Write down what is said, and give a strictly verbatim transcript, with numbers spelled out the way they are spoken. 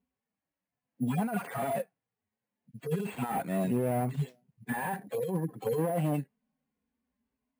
why not cut? Go to the top, man. Yeah. Just bat, go, go right hand.